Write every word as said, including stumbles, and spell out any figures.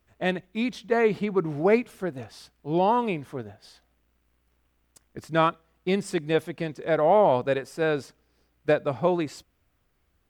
And each day he would wait for this, longing for this. It's not insignificant at all that it says that the Holy Spirit